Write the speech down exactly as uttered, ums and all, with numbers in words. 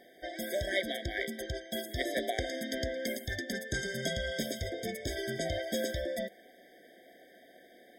Dorai mamaj, gdy se bara.